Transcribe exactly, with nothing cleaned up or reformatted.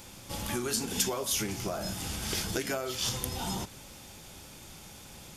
who isn't a twelve string player, they go,